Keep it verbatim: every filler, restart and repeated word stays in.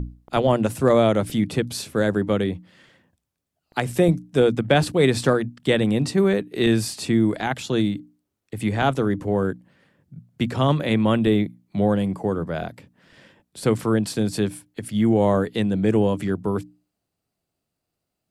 I wanted to throw out a few tips for everybody. I think the the best way to start getting into it is to actually, if you have the report, become a Monday morning quarterback. So, for instance, if if you are in the middle of your birth